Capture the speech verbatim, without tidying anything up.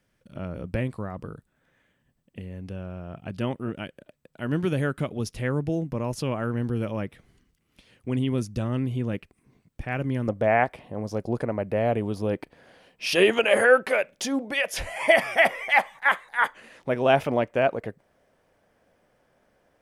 uh, a bank robber. And uh, I don't, re- I, I remember the haircut was terrible, but also I remember that like when he was done, he like patted me on the back and was like looking at my dad. He was like, shaving a haircut, two bits. Like laughing like that, like a